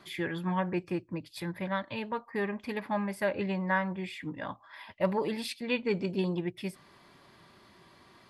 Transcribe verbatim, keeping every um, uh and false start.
Konuşuyoruz muhabbet etmek için falan. E bakıyorum telefon mesela elinden düşmüyor. E bu ilişkileri de dediğin gibi